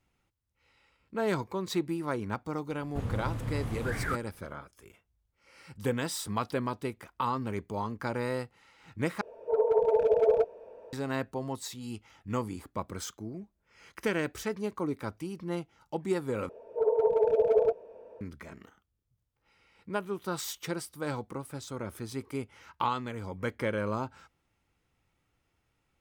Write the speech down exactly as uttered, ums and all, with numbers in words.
Na jeho konci bývají na programu krátké vědecké referáty. Dnes matematik Henri Poincaré nechá pomocí nových paprsků, které před několika týdny objevil Röntgen. Na dotaz čerstvého profesora fyziky Henriho Becquerela